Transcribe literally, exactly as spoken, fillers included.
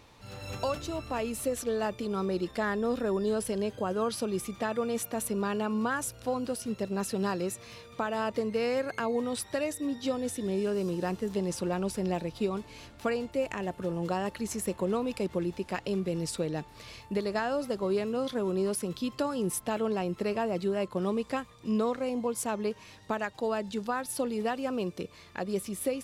Ocho países latinoamericanos reunidos en Ecuador solicitaron esta semana más fondos internacionales para atender a unos tres millones y medio de migrantes venezolanos en la región frente a la prolongada crisis económica y política en Venezuela. Delegados de gobiernos reunidos en Quito instaron la entrega de ayuda económica no reembolsable para coadyuvar solidariamente a dieciséis